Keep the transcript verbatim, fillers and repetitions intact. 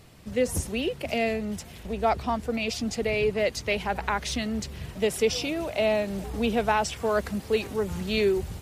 this week, and we got confirmation today that they have actioned this issue, and we have asked for a complete review